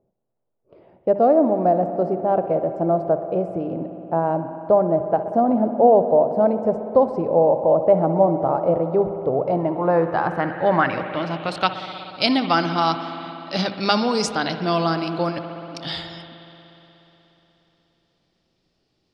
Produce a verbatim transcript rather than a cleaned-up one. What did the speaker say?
Ja toi on mun mielestä tosi tärkeää, että sä nostat esiin ää, ton, että se on ihan ok, se on itse asiassa tosi ok tehdä montaa eri juttua ennen kuin löytää sen oman juttunsa, koska ennen vanhaa mä muistan, että me ollaan niin kuin